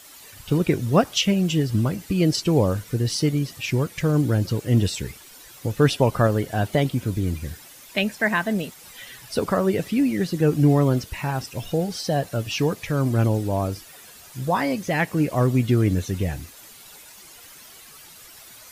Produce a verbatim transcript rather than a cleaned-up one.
to look at what changes might be in store for the city's short-term rental industry. Well, first of all, Carly, uh, thank you for being here. Thanks for having me. So, Carly, a few years ago, New Orleans passed a whole set of short-term rental laws. Why exactly are we doing this again?